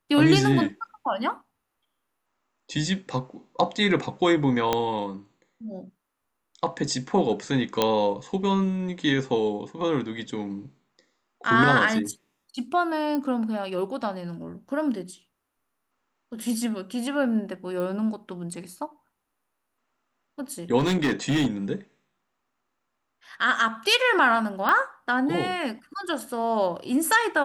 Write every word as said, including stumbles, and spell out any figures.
열리는 건 아니지. 똑같은 거 아니야? 뒤집 바꾸 앞뒤를 바꿔 입으면 어. 앞에 지퍼가 없으니까 소변기에서 소변을 누기 좀 아, 아니, 곤란하지. 지- 지퍼는 그럼 그냥 열고 다니는 걸로. 그러면 되지. 뭐 뒤집어, 뒤집어 입는데 뭐 여는 것도 문제겠어? 그치? 여는 게 뒤에 있는데? 아, 앞뒤를 말하는 거야? 어. 나는 그건 줄 알았어. 인사이드